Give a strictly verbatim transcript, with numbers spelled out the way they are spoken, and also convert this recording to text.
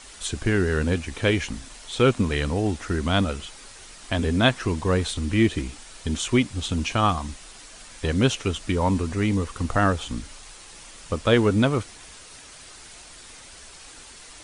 superior in education, certainly in all true manners, and in natural grace and beauty, in sweetness and charm, their mistress beyond a dream of comparison. But they would never